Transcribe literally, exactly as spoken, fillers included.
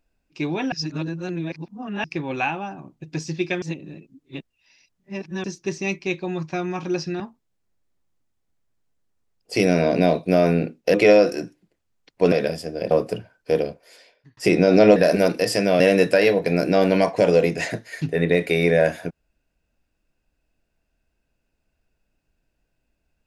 Qué buena, no, nada que volaba, específicamente. eh, eh, no, decían que como estaba más relacionado. Sí, no, no, no, no, no quiero poner ese era otro, pero sí, no, no, lo, no, ese no era en detalle porque no, no, no me acuerdo ahorita. Tendría que ir a